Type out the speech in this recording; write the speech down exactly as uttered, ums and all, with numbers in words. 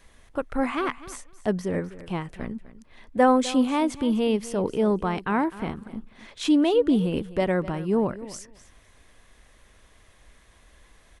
"But perhaps," observed Catherine, "though she has behaved so ill by our family, she may behave better by yours."